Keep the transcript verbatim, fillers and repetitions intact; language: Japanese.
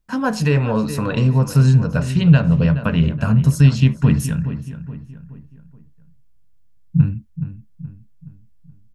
田町でもその英語通じるんだったらフィンランドがやっぱりダントツいちいっぽいですよね。うん。